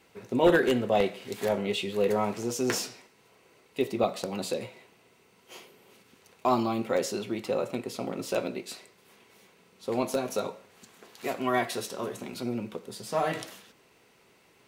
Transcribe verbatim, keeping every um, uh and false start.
the motor in the bike if you're having issues later on, because this is fifty bucks, I want to say. Online prices, retail I think is somewhere in the seventies. So once that's out, got more access to other things. I'm going to put this aside.